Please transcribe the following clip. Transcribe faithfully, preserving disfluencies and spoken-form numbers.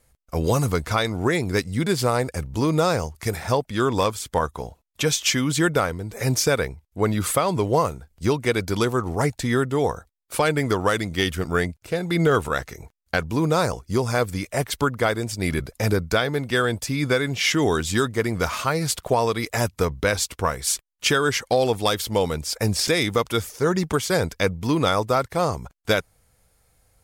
A one-of-a-kind ring that you design at Blue Nile can help your love sparkle. Just choose your diamond and setting. When you've found the one, you'll get it delivered right to your door. Finding the right engagement ring can be nerve-wracking. At Blue Nile, you'll have the expert guidance needed and a diamond guarantee that ensures you're getting the highest quality at the best price. Cherish all of life's moments and save up to thirty percent at Blue Nile dot com. That's